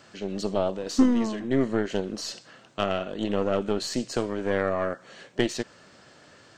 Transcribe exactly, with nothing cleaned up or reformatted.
versions of all this. Mm. These are new versions. Uh, you know, the, those seats over there are basic.